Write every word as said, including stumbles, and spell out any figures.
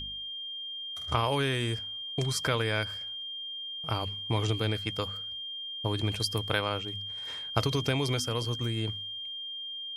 a o jej úskaliach a možno benefitoch. A uvidíme, čo z toho preváži. A túto tému sme sa rozhodli